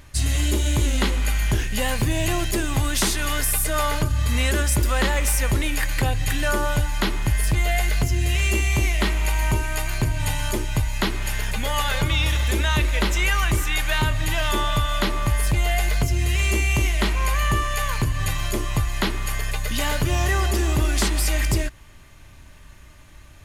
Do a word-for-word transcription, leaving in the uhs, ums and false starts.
Я верю, ты выше высот, не растворяйся в них, как лед. Цвети, мой мир, ты находила себя в нем. Цвети, я верю, ты выше всех тех.